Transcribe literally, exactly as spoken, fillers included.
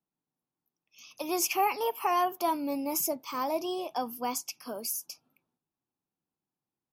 It is currently part of the municipality of West Coast.